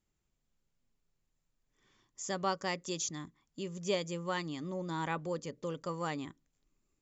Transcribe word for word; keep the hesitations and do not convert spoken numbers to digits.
собака отечна и в дяде ване ну на работе только ваня